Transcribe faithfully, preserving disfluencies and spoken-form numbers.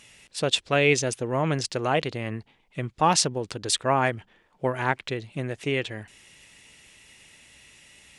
Such plays as the Romans delighted in, impossible to describe, were acted in the theatre.